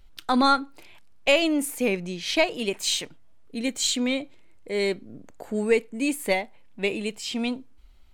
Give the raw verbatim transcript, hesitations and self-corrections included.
Ama en sevdiği şey iletişim. İletişimi e, kuvvetliyse ve iletişimin